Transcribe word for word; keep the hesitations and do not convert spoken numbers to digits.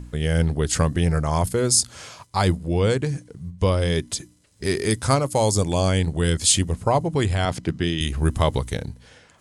in with Trump being in office, I would, but it, it kind of falls in line with she would probably have to be Republican.